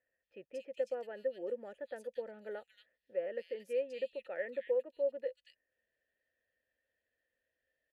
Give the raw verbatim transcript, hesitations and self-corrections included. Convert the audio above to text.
சித்தி சித்தப்பா வந்து ஒரு மாசம் தங்க போறாங்களாம். வேலை செஞ்சே இடுப்பு கழண்டு போக போகுது.